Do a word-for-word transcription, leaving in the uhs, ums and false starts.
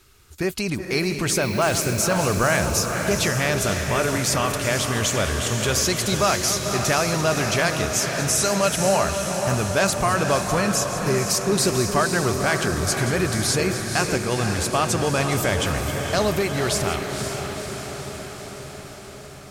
fifty to eighty percent less than similar brands. Get your hands on buttery soft cashmere sweaters from just sixty bucks, Italian leather jackets, and so much more. And the best part about Quince, they exclusively partner with factories committed to safe, ethical, and responsible manufacturing. Elevate your style.